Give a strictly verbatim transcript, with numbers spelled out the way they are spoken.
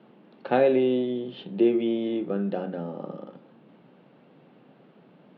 Kailash Devi Vandana